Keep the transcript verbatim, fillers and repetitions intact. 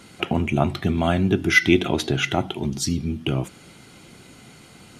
und Landgemeinde besteht aus der Stadt und sieben Dörfern.